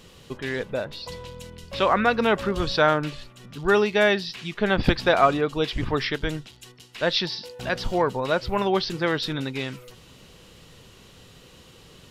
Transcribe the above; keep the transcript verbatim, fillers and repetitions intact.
clear at best. So I'm not gonna approve of sound. Really, guys, you couldn't fix that audio glitch before shipping. That's just, that's horrible. That's one of the worst things I've ever seen in the game.